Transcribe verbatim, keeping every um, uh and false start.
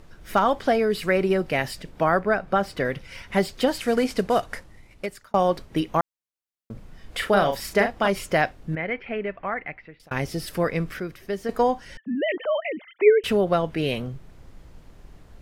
Foul Players radio guest Barbara Bustard has just released a book. It's called The Art of twelve Step-by-Step Meditative Art Exercises for Improved Physical, Mental, and Spiritual Well-Being.